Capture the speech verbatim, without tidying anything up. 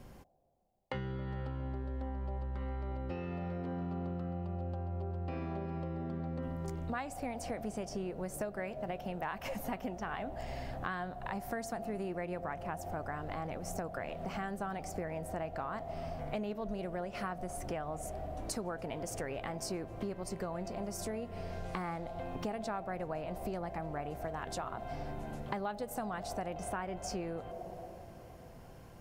My experience here at V C I T was so great that I came back a second time. Um, I first went through the radio broadcast program and it was so great. The hands-on experience that I got enabled me to really have the skills to work in industry and to be able to go into industry and get a job right away and feel like I'm ready for that job. I loved it so much that I decided to